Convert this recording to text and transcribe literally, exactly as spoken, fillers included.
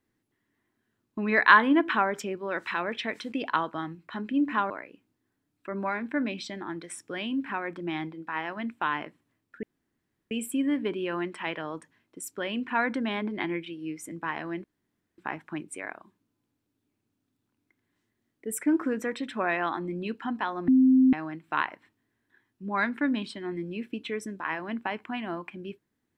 When we are adding a power table or power chart to the album, pumping power. For more information on displaying power demand in BioWin five, please see the video entitled Displaying Power Demand and Energy Use in BioWin five point oh. This concludes our tutorial on the new pump element in BioWin five. More information on the new features in BioWin five point oh can be